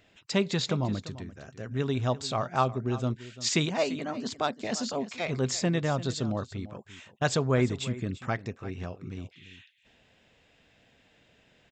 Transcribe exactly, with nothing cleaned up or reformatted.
Take just a moment to do that. That really helps our algorithm see, hey, you know, this podcast is okay. Let's send it out to some more people. That's a way that you can practically help me.